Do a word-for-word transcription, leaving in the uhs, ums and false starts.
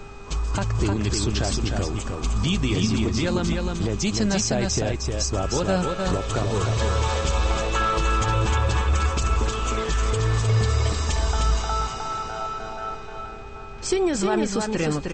Акты умных сучасникаў. Відэа з удзелам глядзіце на сайце свабода кропка орг. Сёння з вами сустрэнуты